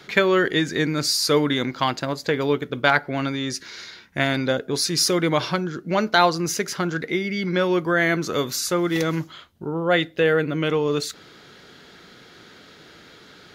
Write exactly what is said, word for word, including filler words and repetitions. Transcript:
killer is in the sodium content. Let's take a look at the back one of these, and uh, you'll see sodium one thousand six hundred eighty milligrams of sodium right there in the middle of the